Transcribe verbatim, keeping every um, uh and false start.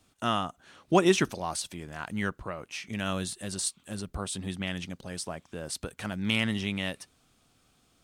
Uh, what is your philosophy of that and your approach, you know, as, as a, as a person who's managing a place like this, but kind of managing it